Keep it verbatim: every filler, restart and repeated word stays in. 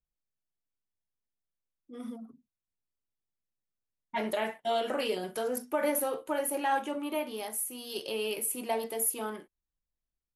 Ujú. Va a entrar todo el ruido. Entonces, por eso, por ese lado yo miraría si, eh, si la habitación